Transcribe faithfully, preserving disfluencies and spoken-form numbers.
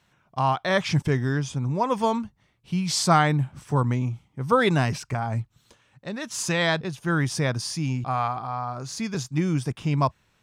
uh, action figures, and one of them he signed for me. A very nice guy. And it's sad. It's very sad to see uh, uh, see this news that came up